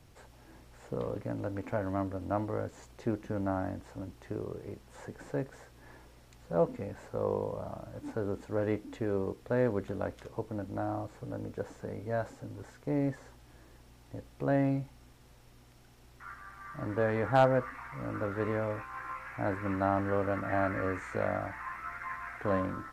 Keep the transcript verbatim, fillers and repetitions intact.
So again, let me try to remember the number. It's two two nine seven two eight six six. So, okay, so uh, it says it's ready to play. Would you like to open it now? So let me just say yes in this case. Hit play. And there you have it. And the video has been downloaded and is uh, playing.